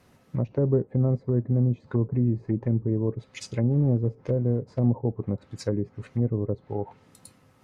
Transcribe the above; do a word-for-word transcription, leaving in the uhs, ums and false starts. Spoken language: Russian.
Масштабы финансово-экономического кризиса и темпы его распространения застали самых опытных специалистов мира врасплох.